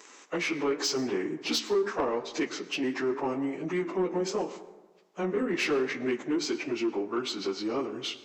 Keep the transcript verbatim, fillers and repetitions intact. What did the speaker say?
I should like someday, just for a trial, to take such nature upon me and be a poet myself. I am very sure I should make no such miserable verses as the others.